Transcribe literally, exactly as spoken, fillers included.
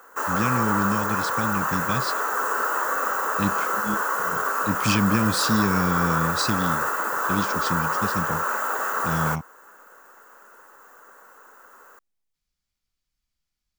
J'aime bien le, le nord de l'Espagne, le Pays Basque. Et puis, et puis j'aime bien aussi euh, Séville. Séville, je trouve que c'est une ville très sympa. Euh,